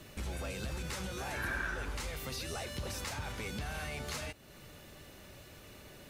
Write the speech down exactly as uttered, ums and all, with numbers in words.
Wait, let me dim the light. Look different, she like, boy, stop it. Nah, I ain't playing.